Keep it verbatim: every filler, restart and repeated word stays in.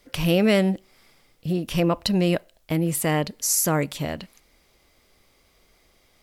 came in, he came up to me and he said, "Sorry, kid."